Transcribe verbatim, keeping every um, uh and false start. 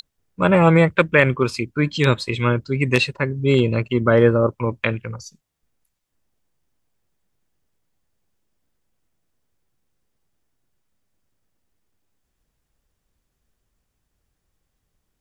মানে আমি একটা প্ল্যান করছি, তুই কি ভাবছিস? মানে তুই কি দেশে থাকবি নাকি বাইরে যাওয়ার কোনো প্ল্যান ট্যান আছে?